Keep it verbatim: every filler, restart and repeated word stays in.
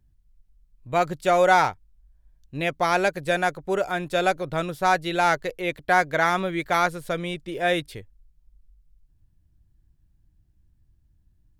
बघचौडा, नेपालक जनकपुर अञ्चलक धनुषा जिलाक एकटा ग्राम विकास समिति अछि।